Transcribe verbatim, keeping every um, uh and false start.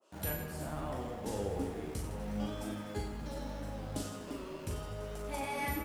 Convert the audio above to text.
Tránh sao bồi